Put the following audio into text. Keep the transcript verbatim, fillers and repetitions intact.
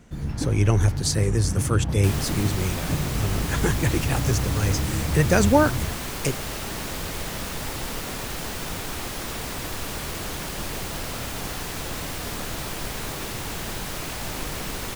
So you don't have to say, this is the first date, excuse me, uh, I gotta get out this device. And it does work. It,